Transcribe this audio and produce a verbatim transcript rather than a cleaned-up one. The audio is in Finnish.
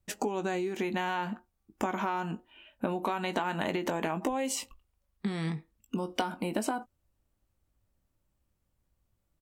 kuuluu jyrinää. Parhaan mukaan niitä aina editoidaan pois, mm. mutta niitä saa